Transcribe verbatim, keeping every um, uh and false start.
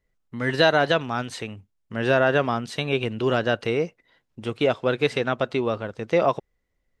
मिर्जा राजा मान सिंह। मिर्जा राजा मान सिंह एक हिंदू राजा थे जो कि अकबर के सेनापति हुआ करते थे।